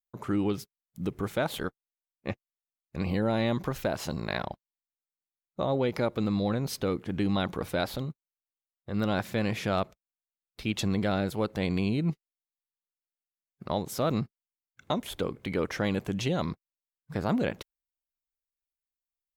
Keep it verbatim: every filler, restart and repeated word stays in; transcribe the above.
crew was the professor. And here I am professing now. So I'll wake up in the morning stoked to do my professing, and then I finish up teaching the guys what they need. And all of a sudden, I'm stoked to go train at the gym, because I'm going to